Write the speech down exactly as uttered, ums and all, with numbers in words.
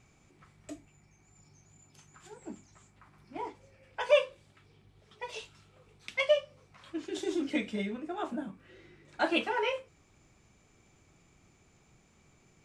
Oh. Yeah. Okay. Okay. Okay. Okay, you want to come off now? Okay, come on in.